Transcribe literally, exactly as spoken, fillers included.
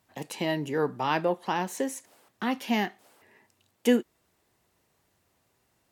attend your Bible classes. I can't do